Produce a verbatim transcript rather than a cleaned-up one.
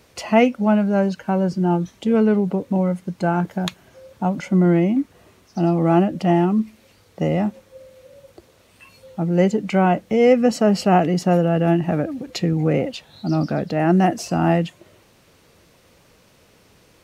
take one of those colours and I'll do a little bit more of the darker ultramarine, and I'll run it down there. I've let it dry ever so slightly so that I don't have it too wet, and I'll go down that side